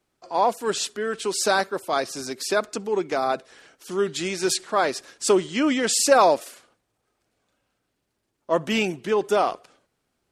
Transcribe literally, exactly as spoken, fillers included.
offer spiritual sacrifices acceptable to God through Jesus Christ. So you yourself are being built up.